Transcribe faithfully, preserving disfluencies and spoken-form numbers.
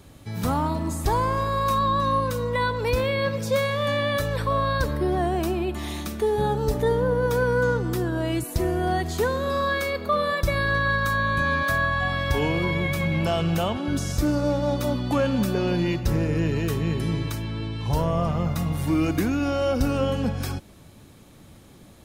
Vòng sao nằm im trên hoa gầy, tương tư người xưa trôi qua đây. Ôi nàng năm xưa quên lời thề, hoa vừa đưa hương